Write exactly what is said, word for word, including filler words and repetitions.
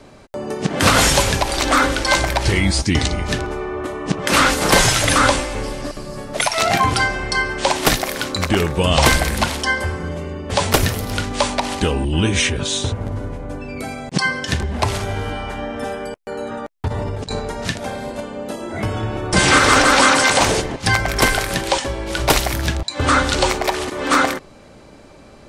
Tasty. Divine. Delicious.